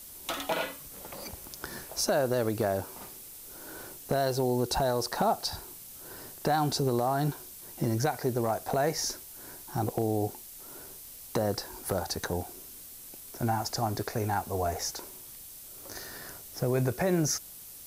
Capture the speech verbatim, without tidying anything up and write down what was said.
So there we go. There's all the tails cut down to the line in exactly the right place and all dead vertical. So now it's time to clean out the waste. So with the pins